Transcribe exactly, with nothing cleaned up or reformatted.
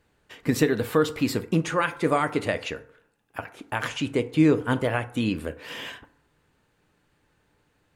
Consider the first piece of interactive architecture, architecture interactive.